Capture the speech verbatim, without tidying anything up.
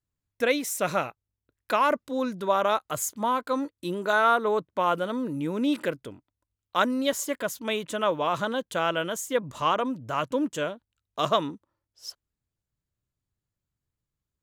मित्रैः सह कार्पूल् द्वारा अस्माकम् इङ्गालोत्पादनं न्यूनीकर्तुम्, अन्यस्य कस्मैचन वाहनचालनस्य भारं दातुं च अहं